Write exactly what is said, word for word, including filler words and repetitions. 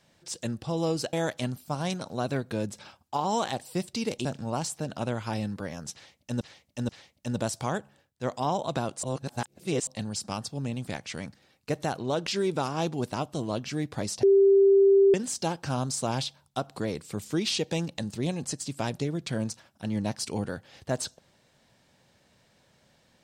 and polos, air, and fine leather goods, all at fifty to eighty percent less than other high-end brands. And the, and the, and the best part? They're all about and responsible manufacturing. Get that luxury vibe without the luxury price tag. Quince.com slash upgrade for free shipping and three sixty-five day returns on your next order. That's